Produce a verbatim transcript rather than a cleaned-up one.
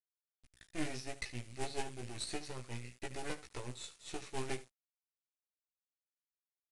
Les écrits d'Eusèbe de Césarée et de Lactance se font les